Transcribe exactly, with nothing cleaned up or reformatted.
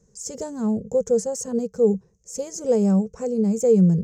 सिगाङाव गथ'सा सानैखौ से जुलाइआव फालिनाय जायोमोन।